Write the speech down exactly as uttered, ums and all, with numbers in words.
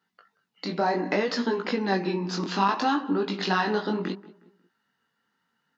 Die beiden älteren Kinder gingen zum Vater, nur die kleineren blieben.